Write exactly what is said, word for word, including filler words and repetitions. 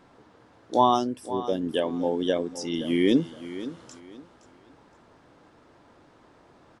灣附近有無幼稚園？